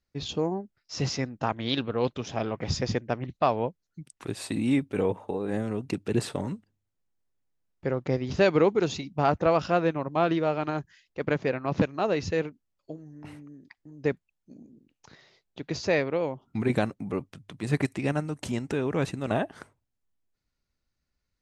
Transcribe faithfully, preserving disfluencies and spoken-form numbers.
Eso, sesenta mil, bro. ¿Tú sabes lo que es sesenta mil pavos? Pues sí, pero joder, bro, qué perezón. ¿Pero qué dices, bro? Pero si vas a trabajar de normal y vas a ganar, ¿qué prefieres? ¿No hacer nada y ser un... un de... Yo qué sé, bro. Hombre, gano- bro, ¿tú piensas que estoy ganando quinientos euros haciendo nada?